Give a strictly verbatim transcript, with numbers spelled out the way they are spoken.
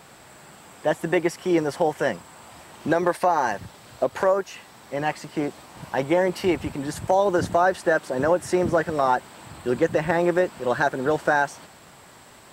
That's the biggest key in this whole thing. Number five, approach and execute. I guarantee if you can just follow those five steps, I know it seems like a lot, you'll get the hang of it, it'll happen real fast.